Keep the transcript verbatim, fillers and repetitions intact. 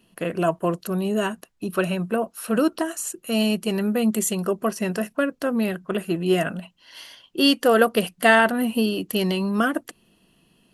que la oportunidad. Y por ejemplo, frutas eh, tienen veinticinco por ciento de descuento miércoles y viernes. Y todo lo que es carnes y tienen martes